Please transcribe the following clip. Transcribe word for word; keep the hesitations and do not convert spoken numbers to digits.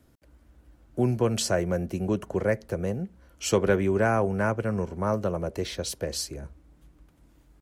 Un bonsai mantingut correctament sobreviurà a un arbre normal de la mateixa espècie.